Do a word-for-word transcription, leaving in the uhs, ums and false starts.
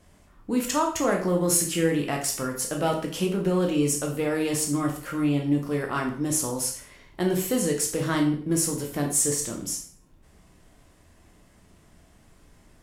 We've talked to our global security experts about the capabilities of various North Korean nuclear-armed missiles and the physics behind missile defense systems.